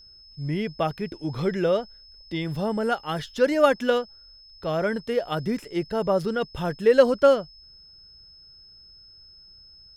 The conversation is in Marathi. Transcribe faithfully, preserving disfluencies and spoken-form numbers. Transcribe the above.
मी पाकीट उघडलं तेव्हा मला आश्चर्य वाटलं, कारण ते आधीच एका बाजूनं फाटलेलं होतं.